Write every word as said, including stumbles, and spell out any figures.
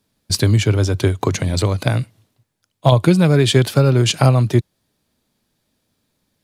Ezt a műsorvezető Kocsonya Zoltán. A köznevelésért felelős államtitkár